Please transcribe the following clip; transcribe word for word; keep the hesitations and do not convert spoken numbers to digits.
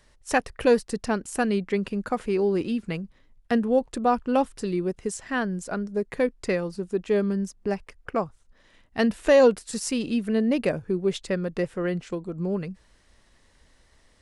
sat close to Tant Sunny drinking coffee all the evening, and walked about loftily with his hands under the coat-tails of the German's black cloth, and failed to see even a nigger who wished him a deferential good morning.